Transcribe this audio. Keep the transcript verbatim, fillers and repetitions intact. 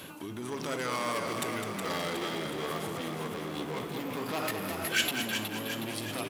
Dezvoltarea pe termen lung a filmelor, știu, am vizitat